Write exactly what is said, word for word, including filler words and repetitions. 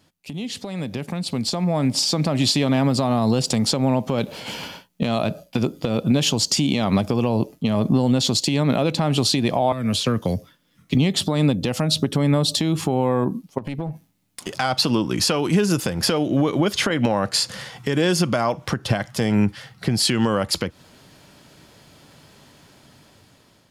Can you explain the difference when someone, sometimes you see on Amazon on a listing, someone will put, you know, the, the initials T M, like the little, you know, little initials T M, and other times you'll see the R in a circle. Can you explain the difference between those two for, for people? Absolutely. So here's the thing. So w- with trademarks, it is about protecting consumer expectations.